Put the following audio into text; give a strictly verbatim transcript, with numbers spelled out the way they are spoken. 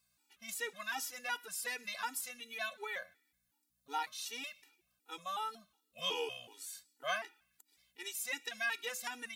He said, when I send out the seventy, I'm sending you out where? Like sheep among wolves, right? And he sent them out. Guess how many